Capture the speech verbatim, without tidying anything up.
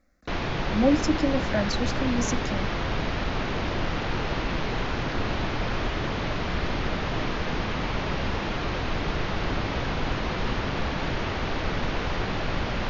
мультики на французском языке